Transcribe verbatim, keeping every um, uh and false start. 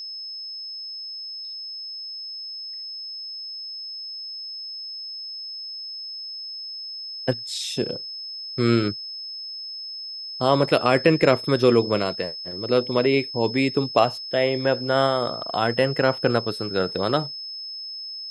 अच्छा। हम्म। हाँ मतलब आर्ट एंड क्राफ्ट में जो लोग बनाते हैं, मतलब तुम्हारी एक हॉबी, तुम पास टाइम में अपना आर्ट एंड क्राफ्ट करना पसंद करते हो, है ना?